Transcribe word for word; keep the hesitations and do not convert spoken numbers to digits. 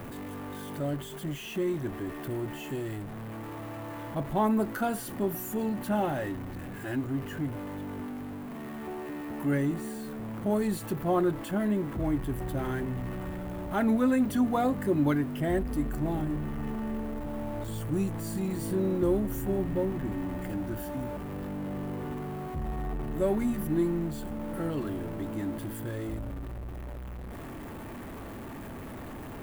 starts to shade a bit towards shade. Upon the cusp of full tide and retreat. Grace, poised upon a turning point of time, unwilling to welcome what it can't decline. Sweet season no foreboding can defeat. Though evenings earlier begin to fade.